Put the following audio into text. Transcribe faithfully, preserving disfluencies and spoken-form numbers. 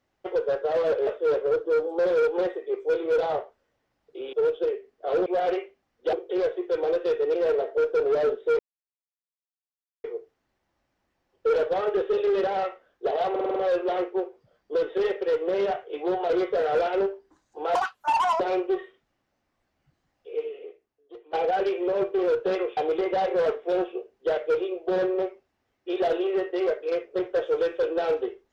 pues trataba ese un mes, dos meses que fue liberado, y entonces aún Mari, ya ella sí permanece detenida en la cuarta unidad del Cerro. Pero acaban de ser liberadas la dama de blanco, Mercedes Fresneda y Juan Marieta Galano, Marta Sánchez, eh, Magali Norte Otero, Camille Gallo Alfonso, Jacqueline Borne y la líder de ella, que es Pesta Soler Fernández.